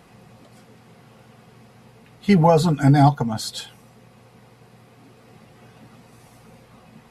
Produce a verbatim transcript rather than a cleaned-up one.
He wasn't an alchemist.